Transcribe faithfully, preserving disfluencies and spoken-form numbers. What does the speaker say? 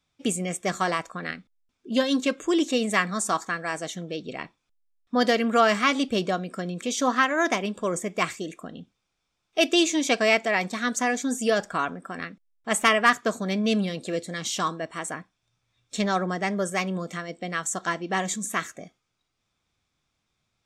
بیزینس دخالت کنن یا اینکه پولی که این زنها ساختن رو ازشون بگیرن. ما داریم راه حلی پیدا میکنیم که شوهرها رو در این پروسه دخیل کنیم. عده‌ایشون شکایت دارن که همسرشون زیاد کار میکنن و سر وقت به خونه نمیان که بتونن شام بپزن. کنار اومدن با زنی معتمد به نفس و قوی براشون سخته.